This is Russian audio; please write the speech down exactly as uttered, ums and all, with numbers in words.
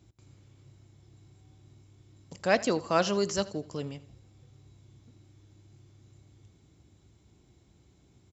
Катя ухаживает за куклами.